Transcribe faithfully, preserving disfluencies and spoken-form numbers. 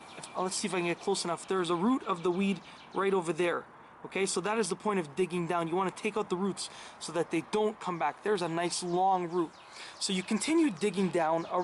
uh, let's see if I can get close enough. There's a root of the weed right over there. Okay, so that is the point of digging down. You want to take out the roots so that they don't come back. There's a nice long root. So you continue digging down